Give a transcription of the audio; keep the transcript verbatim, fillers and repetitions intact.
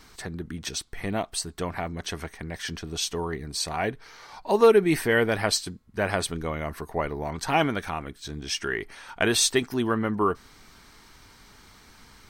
tend to be just pinups that don't have much of a connection to the story inside. Although, to be fair, that has to that has been going on for quite a long time in the comics industry. I distinctly remember